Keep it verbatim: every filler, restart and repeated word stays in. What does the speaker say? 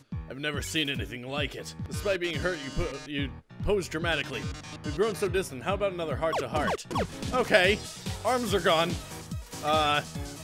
I've never seen anything like it. Despite being hurt, you put you pose dramatically. We've grown so distant. How about another heart to heart? Okay, arms are gone. Uh.